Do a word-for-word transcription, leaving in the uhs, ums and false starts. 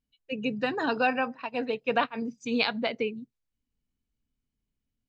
جدًا، هاجرّب حاجة زي كده، حمستيني أبدأ تاني.